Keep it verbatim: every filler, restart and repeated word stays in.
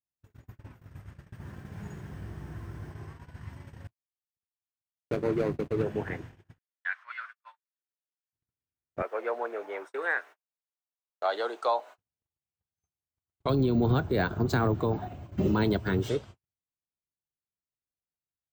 Cho cô vô, cho cô vô mua hàng. Dạ, cô vô đi cô. Rồi cô vô mua nhiều nhiều xíu ha. Rồi vô đi cô. Có nhiều mua hết đi à, không sao đâu cô. Mai nhập hàng tiếp.